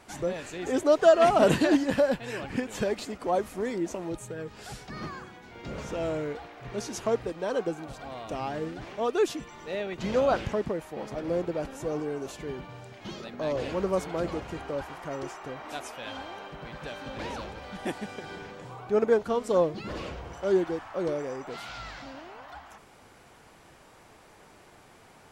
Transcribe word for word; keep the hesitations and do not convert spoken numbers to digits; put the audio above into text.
It's not, it's, it's not that hard. Yeah, it's actually quite free, some would say. So let's just hope that Nana doesn't just oh. die. Oh no, she. There we do you go. know what Popo Force? I learned about this earlier in the stream. Oh, one of us might get kicked off with Kairosuke. That's fair. We definitely deserve it. Do you want to be on comms or? Oh, you're good. Okay, okay, you're good.